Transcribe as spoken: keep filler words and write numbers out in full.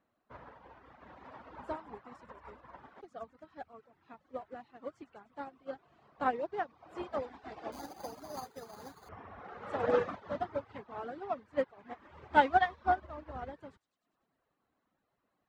爭好啲先有機會。其實我覺得喺外國拍 vlog 咧係好似簡單啲啦，但係如果俾人知道係講緊廣東話嘅話咧，就會覺得好奇怪啦，因為唔知你講咩。但係如果你喺香港嘅話咧，就